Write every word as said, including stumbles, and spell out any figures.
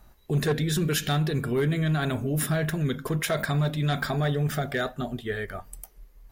Unter diesen bestand in Gröningen eine Hofhaltung mit Kutscher, Kammerdiener, Kammerjungfer, Gärtner und Jäger.